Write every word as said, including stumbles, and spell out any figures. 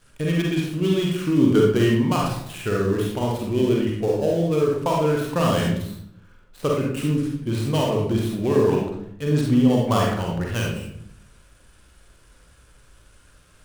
And if it is really true that they must share responsibility for all their father's crimes, such a truth is not of this world and is beyond my comprehension.